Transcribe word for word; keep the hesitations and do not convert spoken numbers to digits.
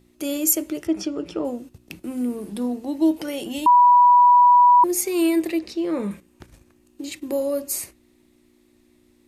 ter esse aplicativo aqui, ó, no, do Google Play. Você entra aqui, ó, de bots.